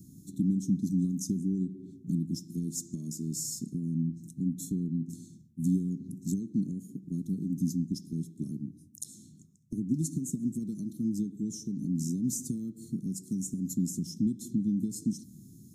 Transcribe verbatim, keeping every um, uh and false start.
die Menschen in diesem Land sehr wohl eine Gesprächsbasis. Ähm, und ähm, wir sollten auch weiter in diesem Gespräch bleiben. Auch im Bundeskanzleramt war der Andrang sehr groß, schon am Samstag, als Kanzleramtsminister Schmidt mit den Gästen